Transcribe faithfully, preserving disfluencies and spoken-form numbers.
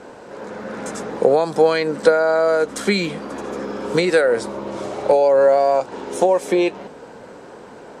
one point three meters or uh, four feet